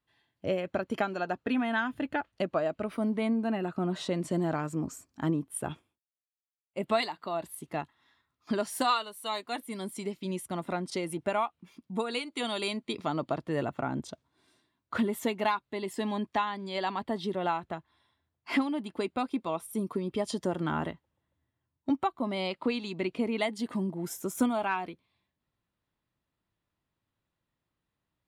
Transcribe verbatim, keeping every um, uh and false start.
eh, praticandola dapprima in Africa e poi approfondendone la conoscenza in Erasmus, a Nizza. E poi la Corsica. Lo so, lo so, i corsi non si definiscono francesi, però volenti o nolenti fanno parte della Francia. Con le sue grappe, le sue montagne e l'amata Girolata. È uno di quei pochi posti in cui mi piace tornare. Un po' come quei libri che rileggi con gusto, sono rari.